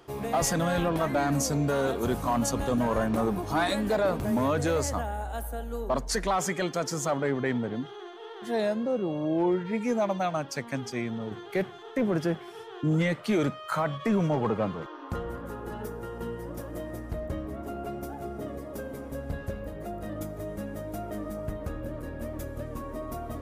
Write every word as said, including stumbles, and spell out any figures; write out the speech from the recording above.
ആ സിനിമയിലുള്ള ഡാൻസിന്റെ ഒരു കോൺസെപ്റ്റ് എന്ന് പറയുന്നത് ഭയങ്കര മേജേഴ്സ് ആണ്. കുറച്ച് ക്ലാസിക്കൽ ടച്ചസ് അവിടെ ഇവിടെയും വരും. പക്ഷെ എന്തോ ഒരു ഒഴുകി നടന്നാണ് ആ ചെക്കൻ ചെയ്യുന്നത്. കെട്ടിപ്പിടിച്ച് ഞെക്കി ഒരു കട്ടി ഉമ്മ കൊടുക്കാൻ തോന്നും.